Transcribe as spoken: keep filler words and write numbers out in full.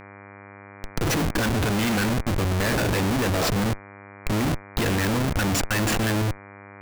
Verfügt ein Unternehmen über mehrere Niederlassungen, genügt die Ernennung eines einzelnen